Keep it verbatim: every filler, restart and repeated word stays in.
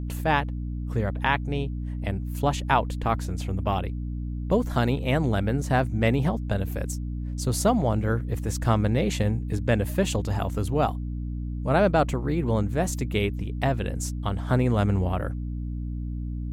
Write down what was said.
fat, clear up acne, and flush out toxins from the body. Both honey and lemons have many health benefits, so some wonder if this combination is beneficial to health as well. What I'm about to read will investigate the evidence on honey lemon water.